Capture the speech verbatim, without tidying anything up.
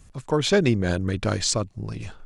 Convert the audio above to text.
Of course, any man may die suddenly,